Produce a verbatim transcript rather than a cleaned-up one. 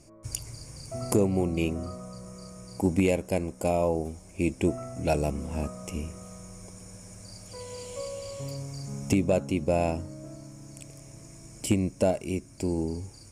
Kemuning, kubiarkan kau hidup dalam hati. Tiba-tiba cinta itu